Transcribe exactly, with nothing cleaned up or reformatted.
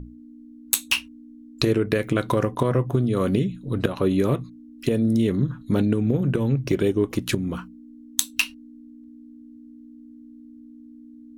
Teru dek la korokoro kunyoni udakoyot pien nyim manumu dong kirego kichuma.